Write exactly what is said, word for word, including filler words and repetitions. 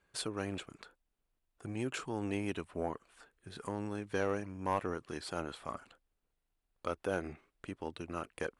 this arrangement, the mutual need of warmth is only very moderately satisfied, but then people do not get